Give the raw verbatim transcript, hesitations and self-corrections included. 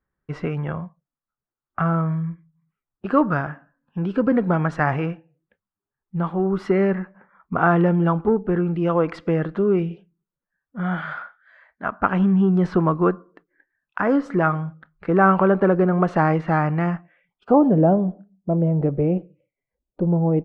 Sa inyo. Um, ikaw ba? Hindi ka ba nagmamasahe? Naku, sir. Maalam lang po pero hindi ako eksperto eh. Ah, napakahinhi niya sumagot. Ayos lang. Kailangan ko lang talaga ng masahe sana. Ikaw na lang. Mamayang gabi. Tumango